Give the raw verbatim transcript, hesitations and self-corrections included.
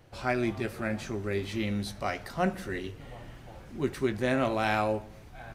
highly differential regimes by country, which would then allow